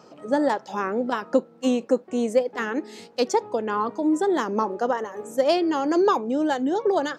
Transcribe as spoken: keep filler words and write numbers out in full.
rất là thoáng và cực kỳ cực kỳ dễ tán. Cái chất của nó cũng rất là mỏng các bạn ạ, dễ nó nó mỏng như là nước luôn ạ.